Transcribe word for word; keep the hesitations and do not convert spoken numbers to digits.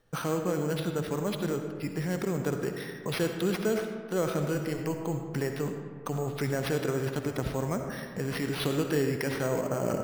trabajado con algunas plataformas, pero sí, déjame preguntarte, o sea, tú estás trabajando de tiempo completo como freelancer a través de esta plataforma, es decir, solo te dedicas a, a